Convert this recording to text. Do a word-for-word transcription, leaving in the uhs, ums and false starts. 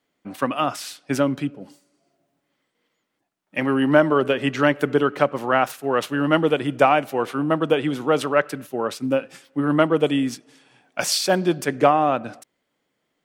from us, his own people. And we remember that he drank the bitter cup of wrath for us. We remember that he died for us. We remember that he was resurrected for us. And that we remember that he's ascended to God